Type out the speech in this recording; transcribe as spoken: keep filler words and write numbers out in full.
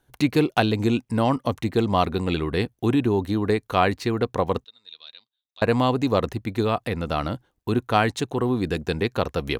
Optical അല്ലെങ്കിൽ non optical മാർഗങ്ങളിലൂടെ ഒരു രോഗിയുടെ കാഴ്ചയുടെ പ്രവർത്തന നിലവാരം പരമാവധി വർദ്ധിപ്പിക്കുക എന്നതാണ് ഒരു കാഴ്ചക്കുറവ് വിദഗ്ധന്റെ കർത്തവ്യം.